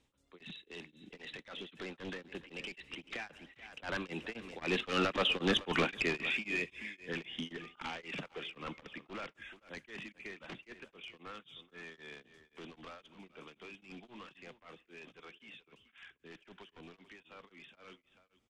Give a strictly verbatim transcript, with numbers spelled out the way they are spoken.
pues el, en este caso el superintendente tiene que explicar claramente cuáles fueron las razones por las que decide elegir a esa persona en particular. Hay que decir que de las siete personas eh, pues nombradas como interventores, ninguno hacía parte de este registro. De hecho, pues cuando uno empieza a revisar